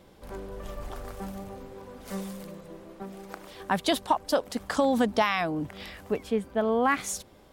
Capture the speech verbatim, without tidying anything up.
I've just popped up to Culver Down, which is the last